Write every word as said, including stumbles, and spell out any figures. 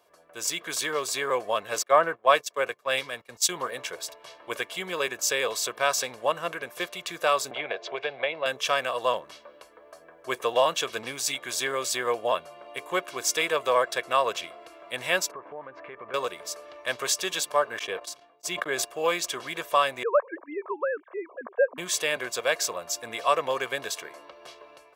The Zeekr zero zero one has garnered widespread acclaim and consumer interest, with accumulated sales surpassing one hundred fifty-two thousand units within mainland China alone. With the launch of the new Zeekr zero zero one, equipped with state-of-the-art technology, enhanced performance capabilities, and prestigious partnerships, Zeekr is poised to redefine the electric vehicle landscape and set new standards of excellence in the automotive industry.